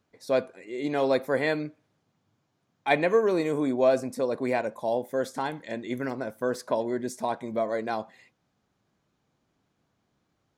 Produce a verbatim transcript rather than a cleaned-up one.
So, I, you know, like for him, I never really knew who he was until like we had a call first time. And even on that first call we were just talking about right now,